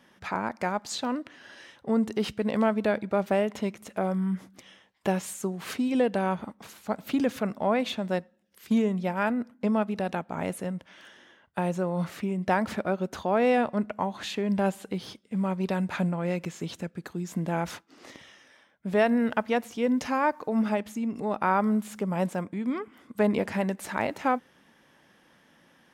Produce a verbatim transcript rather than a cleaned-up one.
paar gab es schon. Und ich bin immer wieder überwältigt, ähm, dass so viele da, viele von euch schon seit vielen Jahren immer wieder dabei sind. Also vielen Dank für eure Treue und auch schön, dass ich immer wieder ein paar neue Gesichter begrüßen darf. Wir werden ab jetzt jeden Tag um halb sieben Uhr abends gemeinsam üben. Wenn ihr keine Zeit habt,